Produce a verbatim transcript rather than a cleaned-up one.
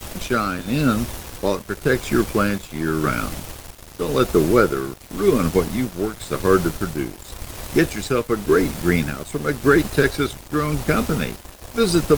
shine in while it protects your plants year-round. Don't let the weather ruin what you've worked so hard to produce. Get yourself a great greenhouse from a great Texas-grown company. Visit the